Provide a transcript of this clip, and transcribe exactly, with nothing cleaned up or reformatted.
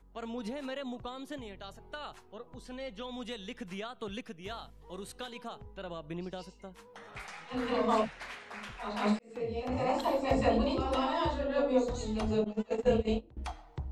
पर मुझे मेरे मुकाम से नहीं हटा सकता। और उसने जो मुझे लिख दिया तो लिख दिया, और उसका लिखा तेरा बाप भी नहीं मिटा सकता।